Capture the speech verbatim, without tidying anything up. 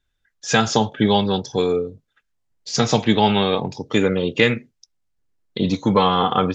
cinq cents plus grandes entre cinq cents plus grandes euh, entreprises américaines. Et du coup, ben,